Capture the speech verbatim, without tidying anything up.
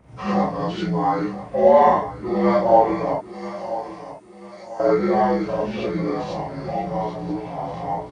ใช่ไหมเพราะว่าโรงแรมเราเลยครับไปได้ทำได้เลยสามห้องครับลูกค้าครับ